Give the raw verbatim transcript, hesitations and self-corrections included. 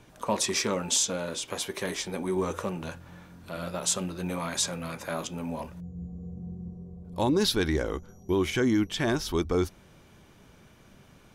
quality assurance uh, specification that we work under. Uh, that's under the new I S O nine thousand one. On this video, we'll show you tests with both